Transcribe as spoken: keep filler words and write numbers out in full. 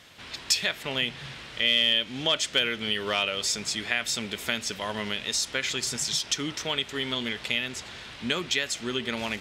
Definitely uh, much better than the Arado, since you have some defensive armament, especially since it's two twenty-three millimeter cannons. No jet's really going to want to